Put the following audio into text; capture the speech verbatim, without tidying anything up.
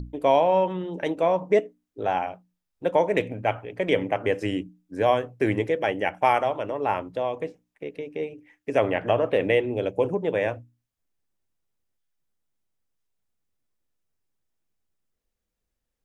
có anh có biết là nó có cái điểm đặc cái điểm đặc biệt gì do từ những cái bài nhạc khoa đó mà nó làm cho cái cái cái cái cái dòng nhạc đó nó trở nên gọi là cuốn hút như vậy không?